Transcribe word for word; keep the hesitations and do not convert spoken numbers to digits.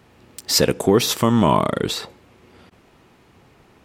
Set a course for Mars.